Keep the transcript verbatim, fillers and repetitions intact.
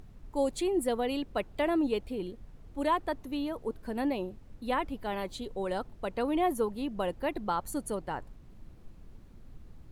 कोचीन जवळील पट्टणम येथील पुरातत्त्वीय उत्खनने या ठिकाणाची ओळख पटविण्याजोगी बळकट बाब सुचवतात.